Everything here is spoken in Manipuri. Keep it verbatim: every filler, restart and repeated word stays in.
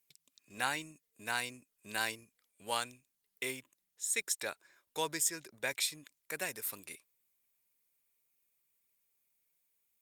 Nine nine nine one eight ꯁꯤꯛꯁꯇ ꯀꯣꯚꯤꯁꯤꯜꯗ ꯚꯦꯛꯁꯤꯟ ꯀꯗꯥꯏꯗ ꯐꯪꯒꯦ?